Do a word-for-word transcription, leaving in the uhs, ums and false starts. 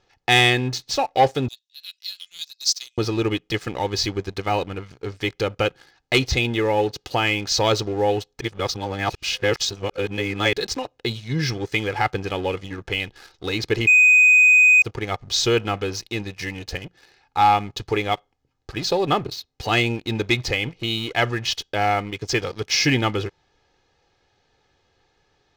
And it's not often... This team was a little bit different, obviously, with the development of, of Victor, but eighteen-year-olds playing sizable roles, it's not a usual thing that happens in a lot of European leagues, but he to putting up absurd numbers in the junior team, um, to putting up pretty solid numbers. Playing in the big team, he averaged, um, you can see the, the shooting numbers